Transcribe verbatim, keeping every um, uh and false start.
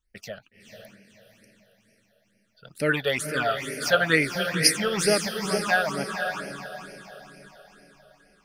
They can. So thirty days, uh, seven days, weekly skills up, like that. I'm like,